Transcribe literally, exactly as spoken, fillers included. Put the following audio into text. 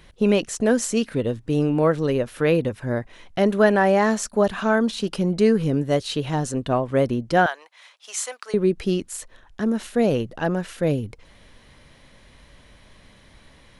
He makes no secret of being mortally afraid of her, and when I ask what harm she can do him that she hasn't already done, he simply repeats, "I'm afraid, I'm afraid."